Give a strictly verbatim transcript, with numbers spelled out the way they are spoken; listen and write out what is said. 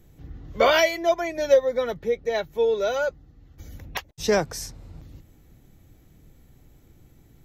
But ain't nobody knew they were going to pick that fool up. Shucks.